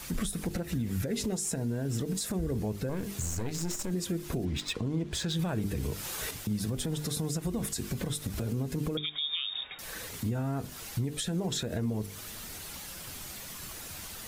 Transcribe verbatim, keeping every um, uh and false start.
po prostu potrafili wejść na scenę, zrobić swoją robotę, zejść ze sceny i sobie pójść. Oni nie przeżywali tego. I zobaczyłem, że to są zawodowcy. Po prostu na tym polega. Ja nie przenoszę emocji.